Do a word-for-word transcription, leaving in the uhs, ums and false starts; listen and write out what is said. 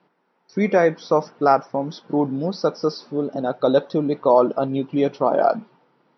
Three types of platforms proved most successful and are collectively called a nuclear triad.